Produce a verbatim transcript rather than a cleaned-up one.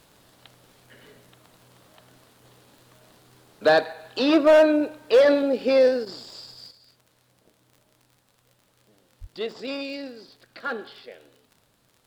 that even in his diseased conscience,